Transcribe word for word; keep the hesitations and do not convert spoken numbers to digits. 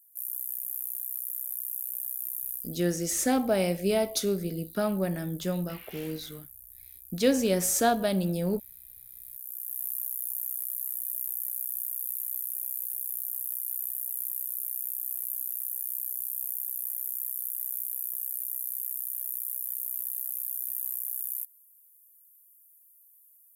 Jozi saba ya viatu vilipangwa na mjomba kuuzwa. Jozi ya saba ni nyeupe.